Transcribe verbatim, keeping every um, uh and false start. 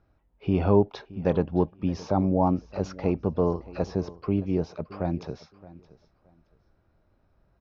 He hoped that it would be someone as capable as his previous apprentice.